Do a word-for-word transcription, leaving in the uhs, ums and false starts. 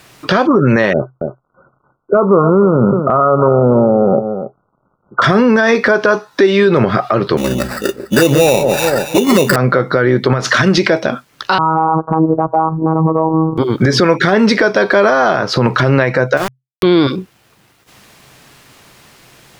多分ね、多分、あのー、考え方っていうのもあると思います。でも、僕の感覚から言うと、まず感じ方。ああ、感じ方。なるほど。で、その感じ方から、その考え方。うん。